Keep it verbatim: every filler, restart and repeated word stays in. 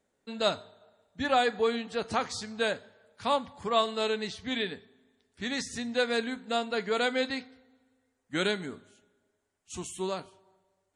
Bir ay boyunca Taksim'de kamp kuranların hiçbirini Filistin'de ve Lübnan'da göremedik, göremiyoruz. Sustular.